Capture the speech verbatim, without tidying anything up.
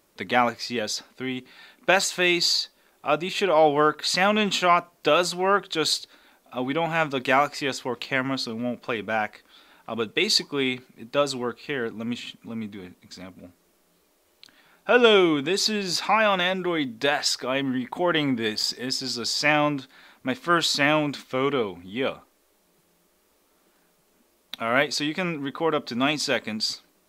the Galaxy S three. Best face, uh, these should all work. Sound and shot does work, just uh, we don't have the Galaxy S four camera, so it won't play back. Uh, but basically, it does work here. Let me sh let me do an example. Hello, this is Hi on Android Desk. I'm recording this. This is a sound, my first sound photo. Yeah. Alright, so you can record up to nine seconds.